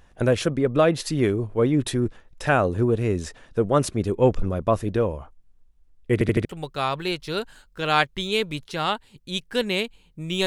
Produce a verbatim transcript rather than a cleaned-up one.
and I should be obliged to you were you to tell who it is that wants me to open my bothy door. मुकाबले च कराटियें बिच्चा इक ने